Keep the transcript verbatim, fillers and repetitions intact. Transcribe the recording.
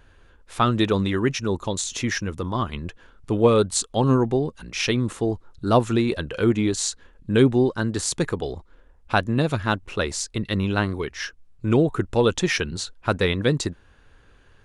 Founded on the original constitution of the mind, the words honourable and shameful, lovely and odious, noble and despicable had never had place in any language, nor could politicians, had they invented